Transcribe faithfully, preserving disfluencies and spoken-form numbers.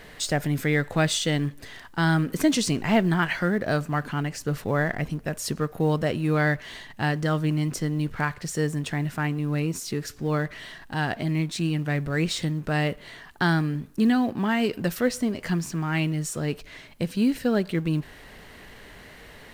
Stephanie, for your question. Um, it's interesting. I have not heard of Marconics before. I think that's super cool that you are uh, delving into new practices and trying to find new ways to explore uh, energy and vibration. But um, you know, my the first thing that comes to mind is like, if you feel like you're being